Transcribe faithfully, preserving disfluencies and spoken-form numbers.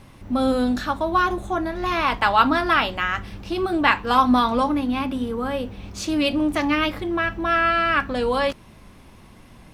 มึงเขาก็ว่าทุกคนนั่นแหละแต่ว่าเมื่อไหร่นะที่มึงแบบลองมองโลกในแง่ดีเว้ยชีวิตมึงจะง่ายขึ้นมากๆเลยเว้ย